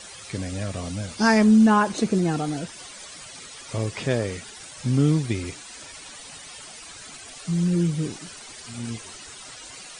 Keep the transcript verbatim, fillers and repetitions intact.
chickening out on this. I am not chickening out on this. Okay. Movie. Movie. Movie.